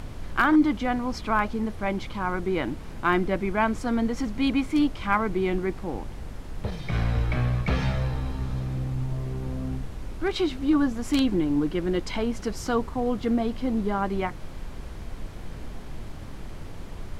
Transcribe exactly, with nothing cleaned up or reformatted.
and a general strike in the French Caribbean. I'm Debbie Ransom, and this is B B C Caribbean Report. British viewers this evening were given a taste of so-called Jamaican yardie act